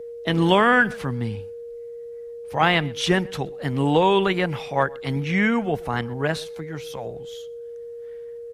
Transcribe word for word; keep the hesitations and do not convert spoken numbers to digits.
and learn from me. For I am gentle and lowly in heart, and you will find rest for your souls.